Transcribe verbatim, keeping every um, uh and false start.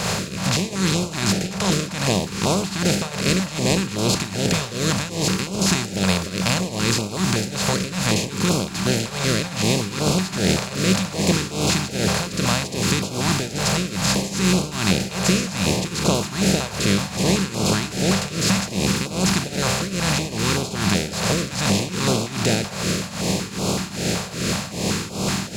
Dot